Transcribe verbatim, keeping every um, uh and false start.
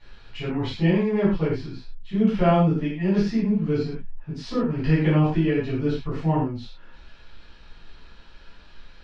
Which then were standing in their places, Jude found that the antecedent visit had certainly taken off the edge of this performance.